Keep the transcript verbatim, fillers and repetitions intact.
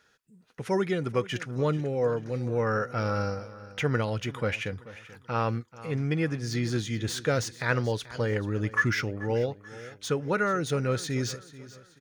Before we get into the book, just one more one more uh, terminology question. Um, in many of the diseases you discuss, animals play a really crucial role. So, what are zoonoses?